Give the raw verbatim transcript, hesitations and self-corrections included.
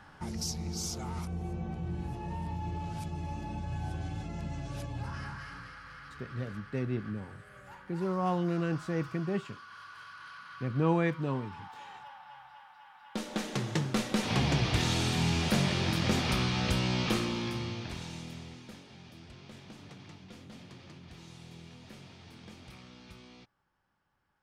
They didn't know because they're all in an unsafe condition. They have no way of knowing it.